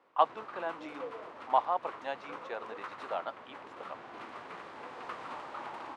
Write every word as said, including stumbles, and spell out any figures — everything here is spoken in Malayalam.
അബ്ദുൽ കലാംജിയും മഹാപ്രജ്ഞാജിയും ചേർന്ന് രചിച്ചതാണ് ഈ പുസ്തകം.